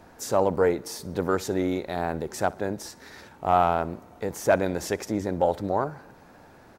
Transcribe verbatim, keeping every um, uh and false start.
celebrates diversity and acceptance. Um, it's set in the sixties in Baltimore.